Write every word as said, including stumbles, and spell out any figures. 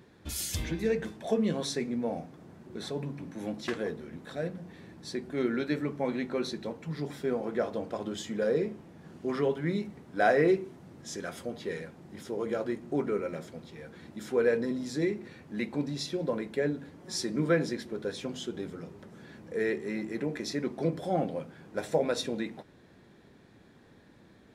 Je dirais que le premier enseignement que sans doute nous pouvons tirer de l'Ukraine, c'est que le développement agricole s'étant toujours fait en regardant par-dessus la haie, aujourd'hui, la haie, c'est la frontière. Il faut regarder au-delà de la frontière. Il faut aller analyser les conditions dans lesquelles ces nouvelles exploitations se développent. Et, et, et donc essayer de comprendre la formation des coûts.